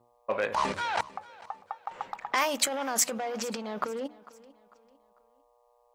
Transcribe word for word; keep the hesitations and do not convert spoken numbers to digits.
হবে। এই চলো না আজকে বাইরে যে ডিনার করি।